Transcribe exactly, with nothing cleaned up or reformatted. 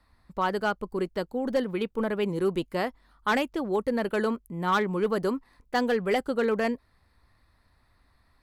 பாதுகாப்பு குறித்த கூடுதல் விழிப்புணர்வை நிரூபிக்க அனைத்து ஓட்டுநர்களும் நாள் முழுவதும் தங்கள் விளக்குகளுடன்